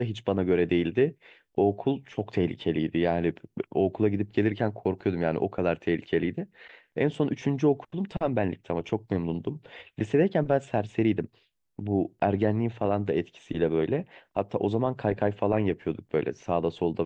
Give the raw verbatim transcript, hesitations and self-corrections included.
da hiç bana göre değildi. O okul çok tehlikeliydi. Yani o okula gidip gelirken korkuyordum, yani o kadar tehlikeliydi. En son üçüncü okulum tam benlikti ama çok memnundum. Lisedeyken ben serseriydim. Bu ergenliğin falan da etkisiyle böyle. Hatta o zaman kaykay falan yapıyorduk böyle sağda solda